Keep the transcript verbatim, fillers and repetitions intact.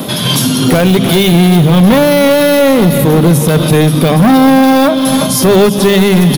कल की हमें फुर्सत कहाँ सोचे